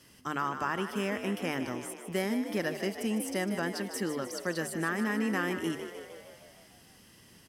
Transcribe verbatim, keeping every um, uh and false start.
on all body care and candles. Then get a fifteen stem bunch of tulips for just nine ninety-nine each.